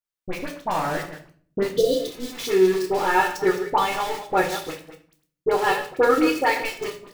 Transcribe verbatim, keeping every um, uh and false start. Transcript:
Pick a card. The date you choose will ask your final question. You'll have thirty seconds to